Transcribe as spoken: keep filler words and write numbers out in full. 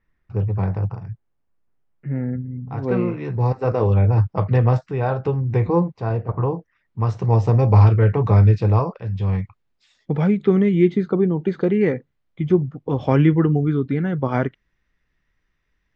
करके फायदा था। हम्म, आजकल वही। ये बहुत ज्यादा हो रहा है ना अपने मस्त यार, तुम देखो चाय पकड़ो, मस्त मौसम में बाहर बैठो, गाने चलाओ, एंजॉय। और भाई तुमने ये चीज कभी नोटिस करी है कि जो हॉलीवुड मूवीज होती है ना, बाहर